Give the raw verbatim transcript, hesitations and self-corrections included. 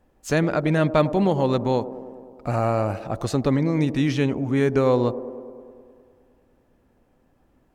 Chcem, aby nám Pán pomohol, lebo a, ako som to minulý týždeň uviedol,